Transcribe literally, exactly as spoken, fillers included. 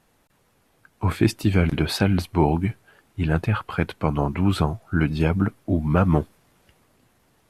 Au festival de Salzbourg, il interprète pendant douze ans le diable ou Mammon.